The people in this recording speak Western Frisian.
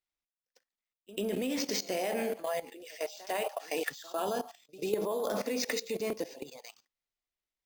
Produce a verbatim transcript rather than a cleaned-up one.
Yn de measte stêden mei in universiteit of hegeskoalle wie wol in Fryske studinteferiening.